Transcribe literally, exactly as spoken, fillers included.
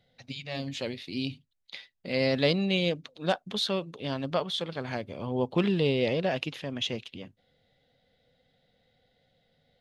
حديدة مش عارف ايه. آه، لان لا بص هو- يعني بقى بص اقول لك على حاجة، هو كل عيلة اكيد فيها مشاكل يعني.